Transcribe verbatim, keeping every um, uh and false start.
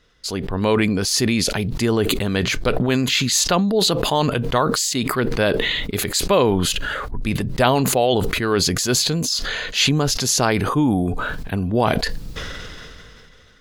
promoting the city's idyllic image, but when she stumbles upon a dark secret that, if exposed, would be the downfall of Pura's existence, she must decide who and what